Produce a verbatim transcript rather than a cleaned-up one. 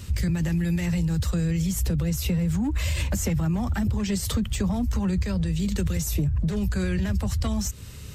que Madame le maire est notre liste Bressuire-et-vous. C'est vraiment un projet structurant pour le cœur de ville de Bressuire. Donc euh, l'importance